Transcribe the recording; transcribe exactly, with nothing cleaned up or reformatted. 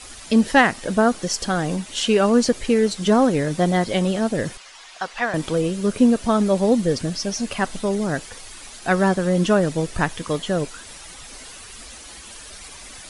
In fact, about this time she always appears jollier than at any other, apparently looking upon the whole business as a capital lark, a rather enjoyable practical joke.